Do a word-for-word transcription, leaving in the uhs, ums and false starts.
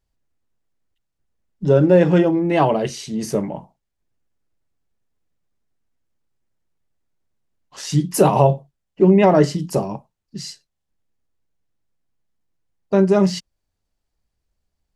人类会用尿来洗什么？洗澡，用尿来洗澡，洗但这样洗